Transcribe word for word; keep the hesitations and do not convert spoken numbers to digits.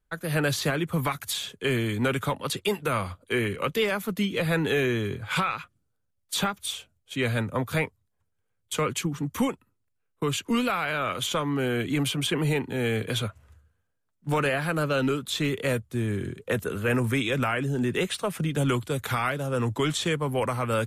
at han er særlig på vagt, øh, når det kommer til indere. Øh, og det er fordi, at han øh, har tabt, siger han, omkring tolv tusind pund hos udlejere, som, øh, jamen, som simpelthen, øh, altså, hvor det er, han har været nødt til at, øh, at renovere lejligheden lidt ekstra, fordi der har lugtet af karry, der har været nogle gulvtæpper, hvor der har været